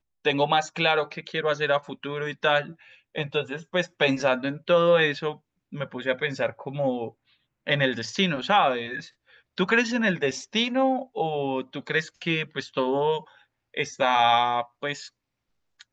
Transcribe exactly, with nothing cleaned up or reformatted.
tengo más claro qué quiero hacer a futuro y tal. Entonces, pues pensando en todo eso, me puse a pensar como en el destino, ¿sabes? ¿Tú crees en el destino o tú crees que pues todo está pues